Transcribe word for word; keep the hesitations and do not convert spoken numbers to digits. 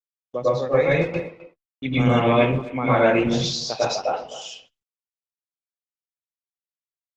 Vasco Rey y Manuel Magariños Castaños.